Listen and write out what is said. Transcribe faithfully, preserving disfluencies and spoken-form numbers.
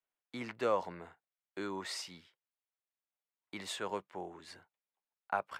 Ils dorment, eux aussi. Ils se reposent. Après